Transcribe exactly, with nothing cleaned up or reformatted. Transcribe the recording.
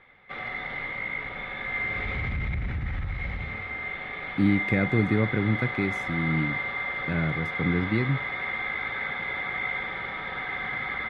Y queda tu última pregunta, que si la respondes bien,